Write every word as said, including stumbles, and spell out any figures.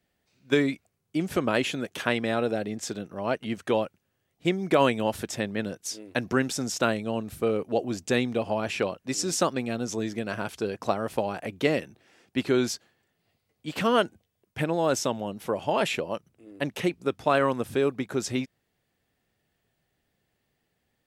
The information that came out of that incident, right? You've got him going off for ten minutes mm. and Brimson staying on for what was deemed a high shot. This mm. is something Annesley's going to have to clarify again, because you can't penalise someone for a high shot mm. and keep the player on the field because he